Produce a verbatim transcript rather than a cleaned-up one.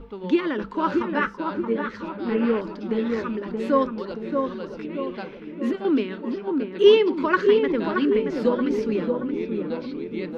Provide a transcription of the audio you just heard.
הגיע ללקוח הבא דרך הפניות, דרך המלצות. זה אומר, אם כל החיים אתם גרים באזור מסוים,